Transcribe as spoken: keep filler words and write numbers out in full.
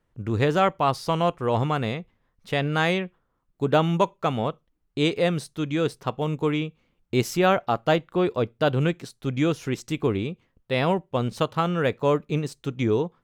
দুহেজাৰ পাঁচ চনত ৰহমানে চেন্নাইৰ কোডাম্বক্কামত এ.এম ষ্টুডিঅ' স্থাপন কৰি এছিয়াৰ আটাইতকৈ অত্যাধুনিক ষ্টুডিঅ' সৃষ্টি কৰি তেওঁৰ পঞ্চথান ৰেকৰ্ড ইন ষ্টুডিঅ'